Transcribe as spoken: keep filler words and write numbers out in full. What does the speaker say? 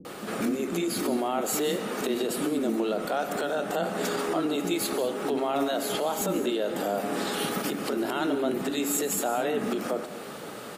नीतीश कुमार से तेजस्वी ने मुलाकात करा था और नीतीश कुमार ने आश्वासन दिया था कि प्रधानमंत्री से सारे विपक्ष